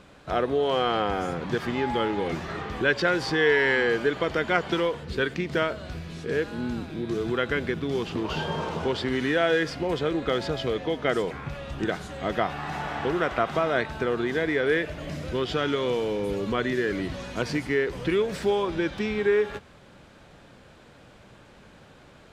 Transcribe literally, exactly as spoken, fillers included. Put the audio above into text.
Armó a, definiendo al gol. La chance del Pata Castro, cerquita. Eh, Huracán que tuvo sus posibilidades. Vamos a ver un cabezazo de Cócaro. Mirá, acá. Con una tapada extraordinaria de Gonzalo Marinelli. Así que triunfo de Tigre.